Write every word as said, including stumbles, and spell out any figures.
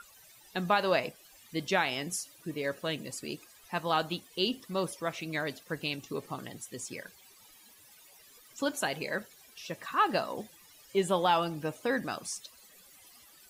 And by the way, the Giants, who they are playing this week, have allowed the eighth most rushing yards per game to opponents this year. Flip side here, Chicago is allowing the third most.